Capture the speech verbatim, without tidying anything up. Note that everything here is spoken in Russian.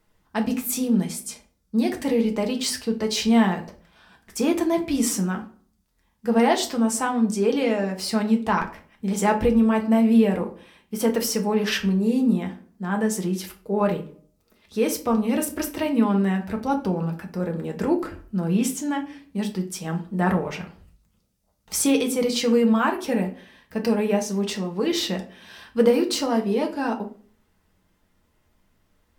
Объективность. Некоторые риторически уточняют, где это написано. Говорят, что на самом деле все не так. Нельзя принимать на веру, ведь это всего лишь мнение, надо зрить в корень. Есть вполне распространенное про Платона, который мне друг, но истина между тем дороже. Все эти речевые маркеры, которые я озвучила выше, выдают человека